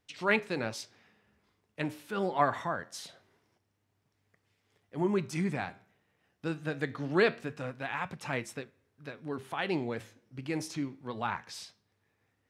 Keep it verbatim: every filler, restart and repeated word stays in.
strengthen us, and fill our hearts. And when we do that, the, the, the grip that the, the appetites that, that we're fighting with begins to relax.